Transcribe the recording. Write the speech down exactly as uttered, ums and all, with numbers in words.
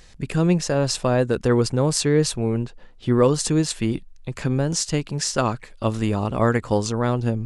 Becoming satisfied that there was no serious wound, he rose to his feet and commenced taking stock of the odd articles around him.